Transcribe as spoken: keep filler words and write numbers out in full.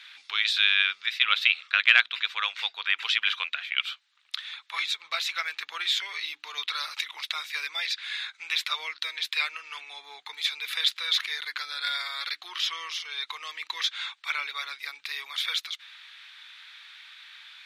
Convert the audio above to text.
Pois, eh, dicilo así, calquer acto que fora un foco de posibles contagios. Pois, basicamente por iso e por outra circunstancia, ademais, desta volta neste ano non houbo comisión de festas que recadara recursos económicos para levar adiante unhas festas.